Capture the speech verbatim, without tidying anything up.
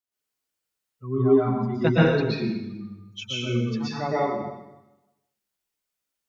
老友記得團，隨會參加會